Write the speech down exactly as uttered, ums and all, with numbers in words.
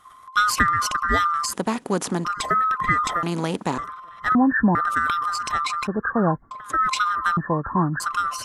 The backwoodsman turning late back once more to the trail for a time.